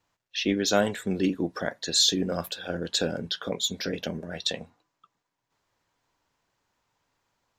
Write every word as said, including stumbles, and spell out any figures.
She resigned from legal practice soon after her return to concentrate on writing.